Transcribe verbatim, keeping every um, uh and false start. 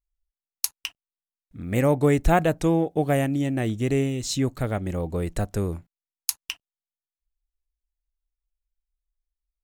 Mĩrongo ĩtandatũ ũgayanie na igĩrĩ ciũkaga mĩrongo ĩtatũ.